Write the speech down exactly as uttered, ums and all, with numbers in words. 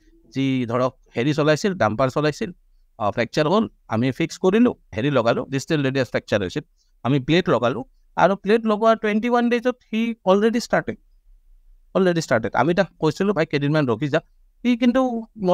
যি ধৰক হেৰি চলাইছিল ডাম্পাৰ চলাইছিল ফ্ৰেকচাৰ হ'ল আমি ফিক্স কৰিলোঁ হেৰি লগালোঁ ডিষ্টেল ৰেডিয়াছ ফ্ৰেকচাৰ হৈছিল আমি প্লেট লগালোঁ আৰু প্লেট লগোৱাৰ twenty one ডেজত C already started already started আমি তাক কৈছিলোঁ ভাই কেইদিনমান ৰখি যা সি কিন্তু